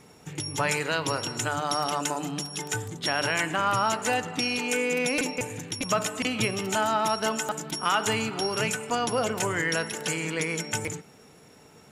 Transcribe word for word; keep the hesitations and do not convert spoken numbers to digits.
भैरवर नामम சரணாகதியே பக்தியின் நாதம் அதை உரைப்பவர் உள்ளத்திலே